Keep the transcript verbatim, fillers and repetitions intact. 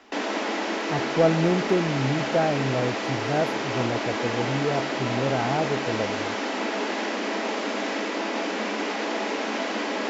Actualmente milita en La Equidad de la Categoría Primera A de Colombia.